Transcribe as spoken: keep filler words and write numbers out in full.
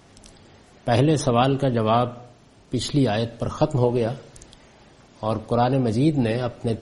पहले सवाल का जवाब पिछली आयत पर ख़त्म हो गया और कुरान मजीद ने अपने